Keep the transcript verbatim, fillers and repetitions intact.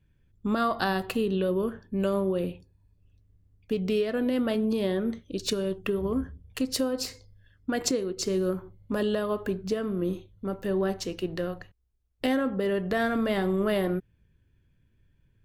ma oa ki i lobo Norway. Pi dirone manyien icoyo tuku ki coc macego cego maloko pi jami ma pe wace ki dog. En obedo dano me angwen